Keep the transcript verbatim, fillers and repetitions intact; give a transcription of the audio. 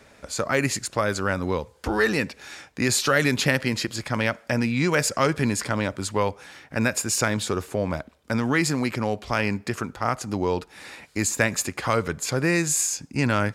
So eighty-six players around the world. Brilliant. The Australian Championships are coming up and the U S Open is coming up as well. And that's the same sort of format. And the reason we can all play in different parts of the world is thanks to COVID. So there's, you know,